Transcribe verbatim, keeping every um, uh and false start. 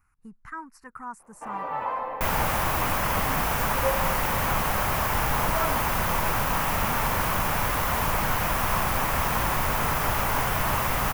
He pounced across the sidewalk.